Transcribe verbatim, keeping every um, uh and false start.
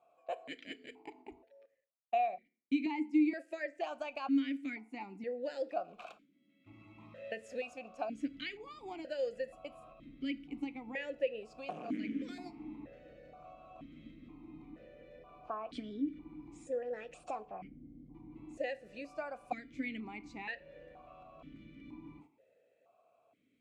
You guys do your fart sounds, I got my fart sounds. You're welcome. That squeaks when tongue. I want one of those. It's it's like it's like a round thing. You squeeze it. It's like. Fart train, sewer like stumper. Seth, if you start a fart train in my chat.